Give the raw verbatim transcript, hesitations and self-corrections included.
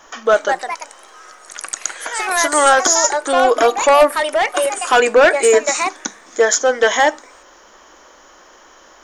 button. Similar to a core caliber is just on the head.